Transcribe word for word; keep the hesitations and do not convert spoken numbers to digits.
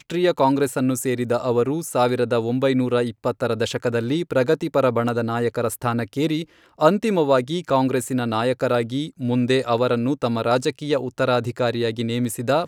ರಾಷ್ಟ್ರೀಯ ಕಾಂಗ್ರೆಸ್ಸನ್ನು ಸೇರಿದ ಅವರು, ಸಾವಿರದ ಒಂಬೈನೂರ ಇಪ್ಪತ್ತರ ದಶಕದಲ್ಲಿ ಪ್ರಗತಿಪರ ಬಣದ ನಾಯಕರ ಸ್ಥಾನಕ್ಕೇರಿ, ಅಂತಿಮವಾಗಿ ಕಾಂಗ್ರೆಸ್ಸಿನ ನಾಯಕರಾಗಿ, ಮುಂದೆ ಅವರನ್ನು ತಮ್ಮ ರಾಜಕೀಯ ಉತ್ತರಾಧಿಕಾರಿಯಾಗಿ ನೇಮಿಸಿದ